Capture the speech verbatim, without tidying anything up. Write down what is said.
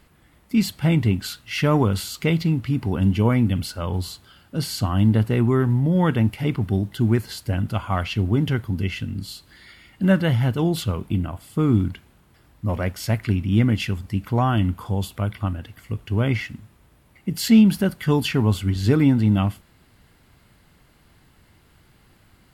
These paintings show us skating people enjoying themselves, a sign that they were more than capable to withstand the harsher winter conditions, and that they had also enough food. Not exactly the image of decline caused by climatic fluctuation. It seems that culture was resilient enough